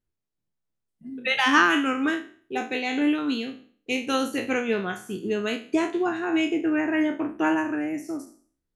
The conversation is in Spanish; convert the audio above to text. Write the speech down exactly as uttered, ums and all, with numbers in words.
Pero ajá, normal, la pelea no es lo mío. Entonces, pero mi mamá sí, mi mamá, ya tú vas a ver que te voy a rayar por todas las redes sociales.